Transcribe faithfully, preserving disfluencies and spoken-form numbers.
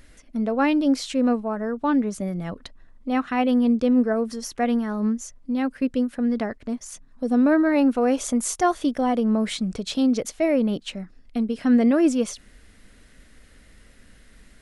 and a winding stream of water wanders in and out, now hiding in dim groves of spreading elms, now creeping from the darkness, with a murmuring voice and stealthy gliding motion to change its very nature, and become the noisiest